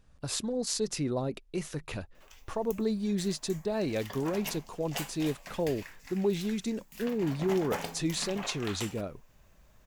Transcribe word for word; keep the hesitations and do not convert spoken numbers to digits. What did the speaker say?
A small city like Ithaca probably uses today a greater quantity of coal than was used in all Europe two centuries ago.